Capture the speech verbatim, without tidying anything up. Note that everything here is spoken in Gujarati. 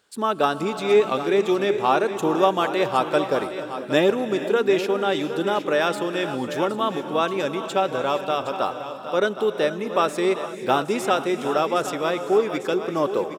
માં ગાંધીજીએ અંગ્રેજોને ભારત છોડવા માટે હાકલ કરી. નહેરુ મિત્ર દેશોના યુદ્ધના પ્રયાસોને મૂંઝવણમાં મૂકવાની અનિચ્છા ધરાવતા હતા, પરંતુ તેમની પાસે ગાંધી સાથે જોડાવા સિવાય કોઈ વિકલ્પ નહોતો.